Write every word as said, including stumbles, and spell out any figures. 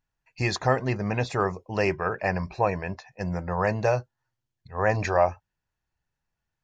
He is currently the Minister of Labour and Employment in the Narendra